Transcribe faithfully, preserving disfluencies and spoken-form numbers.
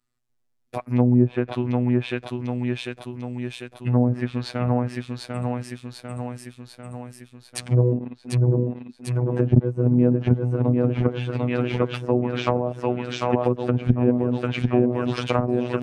Não ia ser tu, não ia ser tu, não ia ser tu, não ia ser tu, não é se funciona, não é se funciona, não é se funciona, não é se funciona, não é se funciona. Não, não, não, das vezes a minha, das vezes a minha, das vezes a minha, das vezes a minha, sou, sou, sou, sou, pode transferir, pode transferir, pode transferir,